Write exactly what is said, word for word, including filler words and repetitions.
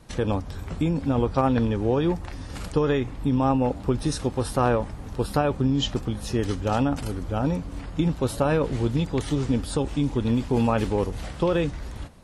In na lokalnem nivoju torej imamo policijsko postajo, postajo konjeniške policije Ljubljana v Ljubljani in postajo vodnikov službenih psov in konjenikov v Mariboru. Torej,